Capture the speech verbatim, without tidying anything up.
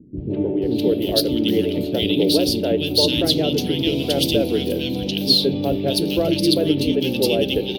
where we explore the art of creating accessible websites while trying out interesting craft beverages. This podcast is brought to you by the Demon Equalizer.